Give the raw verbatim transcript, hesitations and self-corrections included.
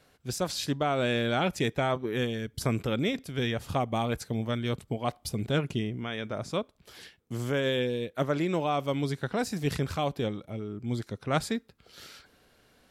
וסבתא שלי באה לארץ, היא הייתה פסנתרנית, והיא הפכה בארץ כמובן להיות מורת פסנתר, כי מה היא ידעה לעשות. ו... אבל היא נורא אהבה מוזיקה קלאסית, והיא חינכה אותי על, על מוזיקה קלאסית.